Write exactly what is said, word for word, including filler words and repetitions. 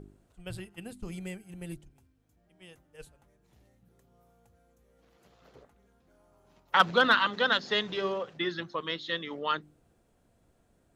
message. It needs to email email it to me. Immediately. That's I'm gonna I'm gonna send you this information you want